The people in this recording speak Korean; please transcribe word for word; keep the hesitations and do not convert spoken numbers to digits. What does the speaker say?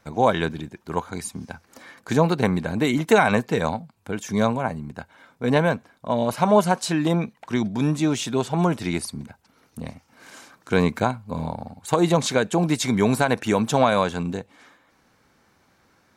라고 알려드리도록 하겠습니다. 그 정도 됩니다. 근데 일 등 안 해도 돼요. 별로 중요한 건 아닙니다. 왜냐하면 어, 삼오사칠님 그리고 문지우 씨도 선물 드리겠습니다. 예. 그러니까 어, 서희정 씨가 쫑디 지금 용산에 비 엄청 와요 하셨는데